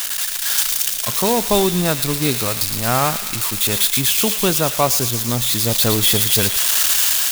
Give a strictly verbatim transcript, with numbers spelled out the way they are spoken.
Około południa drugiego dnia ich ucieczki szczupłe zapasy żywności zaczęły się wydrywać.